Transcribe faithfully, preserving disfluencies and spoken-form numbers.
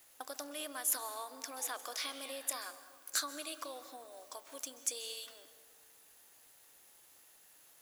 เราก็ต้องรีบมาซ้อมโทรศัพท์ก็แทบไม่ได้จับเขาไม่ได้โกหกก็พูดจริงๆ